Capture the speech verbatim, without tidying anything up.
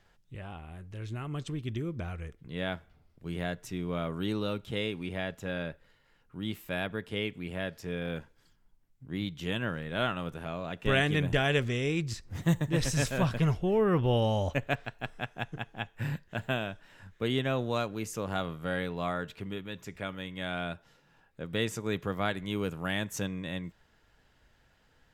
Yeah, there's not much we could do about it. Yeah, we had to uh, relocate. We had to refabricate. We had to regenerate. I don't know what the hell. I can't. Brandon keep died of AIDS. This is fucking horrible. uh, but you know what? We still have a very large commitment to coming, uh, basically providing you with rants and, and